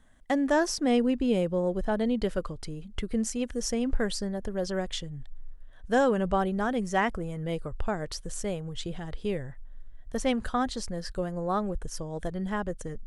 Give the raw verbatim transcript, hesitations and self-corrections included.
And thus may we be able, without any difficulty, to conceive the same person at the resurrection, though in a body not exactly in make or parts the same which he had here, the same consciousness going along with the soul that inhabits it.